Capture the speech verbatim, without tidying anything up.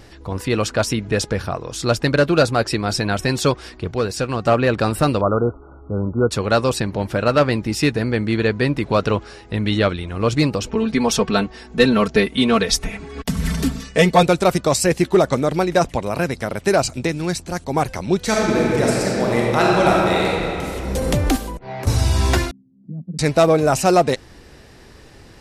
con cielos casi despejados. Las temperaturas máximas en ascenso, que puede ser notable, alcanzando valores de veintiocho grados en Ponferrada, veintisiete en Bembibre, veinticuatro en Villablino. Los vientos, por último, soplan del norte y noreste. En cuanto al tráfico, se circula con normalidad por la red de carreteras de nuestra comarca. Mucha prudencia se pone al volante. Sentado en la sala de